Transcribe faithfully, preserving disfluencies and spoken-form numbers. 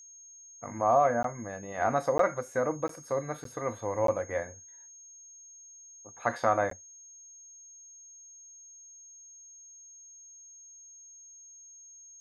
ما اه يا عم، يعني انا اصورك بس يا رب بس تصور نفس الصوره اللي بصورها لك يعني. ما تضحكش عليا.